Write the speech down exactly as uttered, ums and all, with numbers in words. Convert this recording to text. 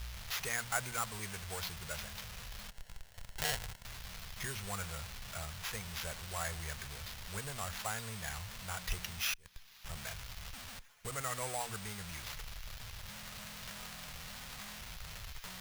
Dan, I do not believe that divorce is the best answer. Here's one of the um, things that why we have divorce. Women are finally now not taking shit from men. Women are no longer being abused.